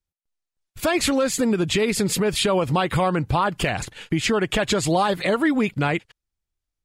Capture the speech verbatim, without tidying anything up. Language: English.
Thanks for listening to the Jason Smith Show with Mike Harmon podcast. Be sure to catch us live every weeknight